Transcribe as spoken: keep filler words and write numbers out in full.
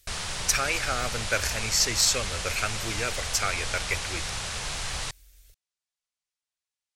Tai haf yn berchen i Saeson oedd y rhan fwyaf o'r tai y dargedwyd.